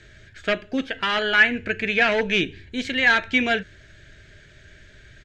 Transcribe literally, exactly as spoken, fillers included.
सब कुछ ऑनलाइन प्रक्रिया होगी, इसलिए आपकी मर्जी